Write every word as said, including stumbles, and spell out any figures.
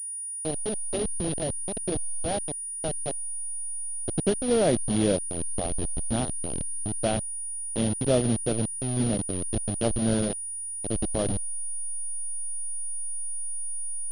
The particular idea of the project is not new. In fact, in two thousand seventeen, under a different governor, the Department